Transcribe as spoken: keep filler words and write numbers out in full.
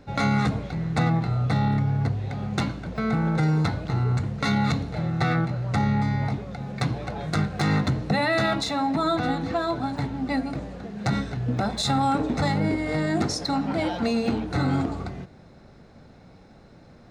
And you're wondering how I knew about your plans to make me blue.